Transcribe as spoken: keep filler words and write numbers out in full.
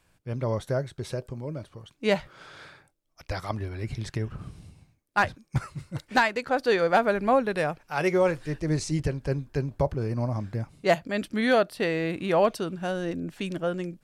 hvem der var stærkest besat på målmandsposten. Ja. Og der ramte jeg vel ikke helt skævt. Nej, Nej det kostede jo i hvert fald et mål, det der. Nej, det gjorde det. Det, det vil sige, den, den, den boblede ind under ham der. Ja, mens Myhre til, i overtiden havde en fin redning